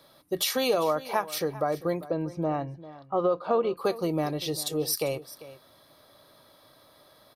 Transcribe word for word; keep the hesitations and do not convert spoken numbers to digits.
The trio are captured by Brinkman's men, although Cody quickly manages to escape.